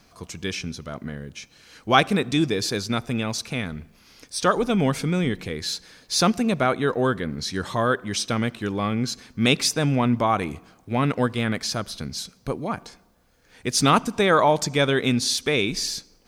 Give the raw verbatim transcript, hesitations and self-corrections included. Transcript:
traditions about marriage. Why can it do this as nothing else can? Start with a more familiar case. Something about your organs, your heart, your stomach, your lungs, makes them one body, one organic substance. But what? It's not that they are all together in space,